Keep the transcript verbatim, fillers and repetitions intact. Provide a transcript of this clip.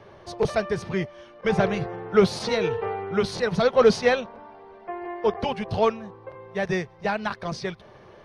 au Saint-Esprit. Mes amis, le ciel, le ciel, vous savez quoi le ciel? Autour du trône, il y a, des, il y a un arc-en-ciel.